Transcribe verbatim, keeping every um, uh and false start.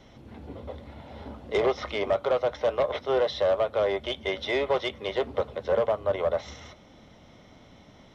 指宿枕崎線の普通列車山川行きじゅうごじにじゅっぷんゼロばん乗り場です。